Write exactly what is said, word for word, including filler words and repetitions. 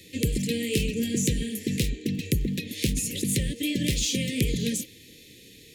В твоих глазах сердца превращает в